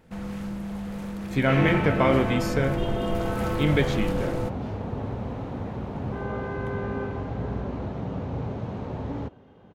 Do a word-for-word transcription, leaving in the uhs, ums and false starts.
Finalmente Paolo disse: imbecille.